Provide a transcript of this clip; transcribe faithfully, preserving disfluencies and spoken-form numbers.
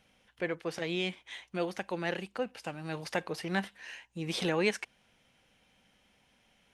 pero pues ahí me gusta comer rico y pues también me gusta cocinar. Y dije, oye, es que